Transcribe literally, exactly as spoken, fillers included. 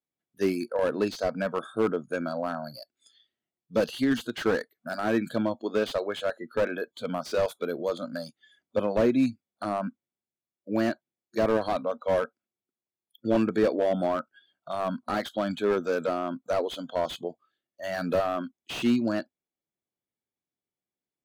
the, or at least I've never heard of them allowing it. But here's the trick, and I didn't come up with this. I wish I could credit it to myself, but it wasn't me. But a lady um, went, got her a hot dog cart, wanted to be at Walmart. Um, I explained to her that um, that was impossible, and um, she went